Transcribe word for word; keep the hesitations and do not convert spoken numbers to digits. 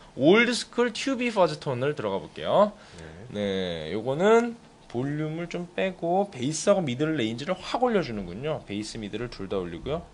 올드스쿨 튜비 퍼즈톤을 들어가 볼게요. 네, 네 요거는 볼륨을 좀 빼고 베이스하고 미들 레인지를 확 올려주는군요. 베이스 미들을 둘 다 올리고요.